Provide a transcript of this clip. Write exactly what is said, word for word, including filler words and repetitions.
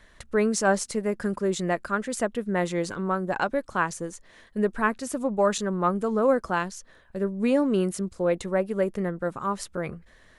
brings us to the conclusion that contraceptive measures among the upper classes and the practice of abortion among the lower class are the real means employed to regulate the number of offspring.